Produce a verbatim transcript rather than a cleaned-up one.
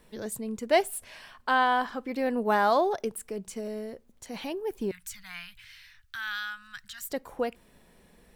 If you're listening to this, uh, hope you're doing well. It's good to, to hang with you today. Um, just a quick